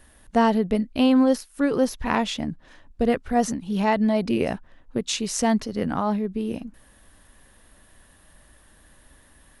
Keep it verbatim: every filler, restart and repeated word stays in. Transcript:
That had been aimless, fruitless passion, but at present he had an idea, which she scented in all her being.